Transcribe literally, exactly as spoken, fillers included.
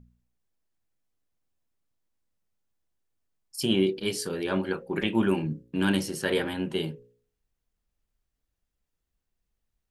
Sí, eso, digamos, los currículum no necesariamente